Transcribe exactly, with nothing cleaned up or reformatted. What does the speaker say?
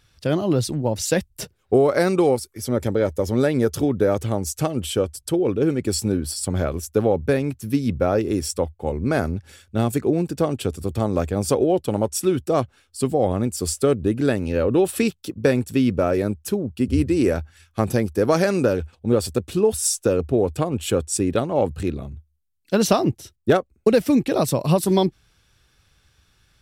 alldeles oavsett. Och ändå, som jag kan berätta, som länge trodde att hans tandkött tålde hur mycket snus som helst, det var Bengt Wiberg i Stockholm. Men när han fick ont i tandköttet och tandläkaren sa åt honom att sluta, så var han inte så stöddig längre. Och då fick Bengt Wiberg en tokig idé. Han tänkte, vad händer om jag sätter plåster på tandköttsidan av prillan? Är det sant? Ja. Och det funkar alltså? Alltså man...